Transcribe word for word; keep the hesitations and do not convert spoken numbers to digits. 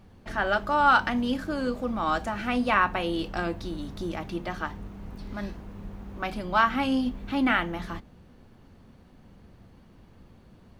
ค่ะแล้วก็อันนี้คือคุณหมอจะให้ยาไปเอ่อกี่กี่อาทิตย์อะคะมันหมายถึงว่าให้ให้นานไหมคะ